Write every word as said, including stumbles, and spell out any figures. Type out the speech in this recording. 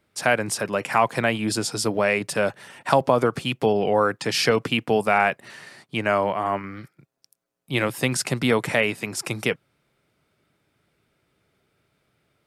head and said, like, how can I use this as a way to help other people or to show people that, you know, um, you know, things can be okay, things can get